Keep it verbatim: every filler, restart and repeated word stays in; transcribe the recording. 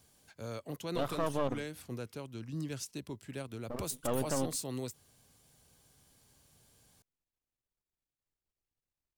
Euh, Antoine Antoine Triboulet, fondateur de l'Université populaire de la post-croissance en Ouest.